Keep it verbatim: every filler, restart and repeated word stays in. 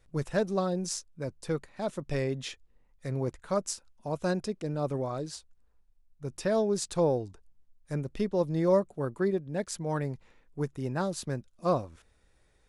with headlines that took half a page, and with cuts, authentic and otherwise. The tale was told, and the people of New York were greeted next morning with the announcement of